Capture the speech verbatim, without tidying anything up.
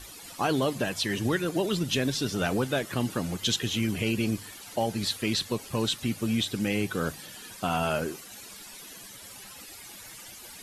I loved that series. Where did, what was the genesis of that? Where did that come from? Just because you hating all these Facebook posts people used to make, or uh,